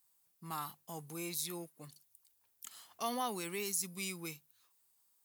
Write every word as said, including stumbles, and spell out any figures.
ma ọ bụ eziokwu. Ọnwa were ezigbo iwe